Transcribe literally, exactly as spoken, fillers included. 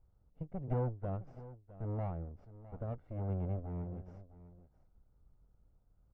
He could go thus for miles without feeling any weariness.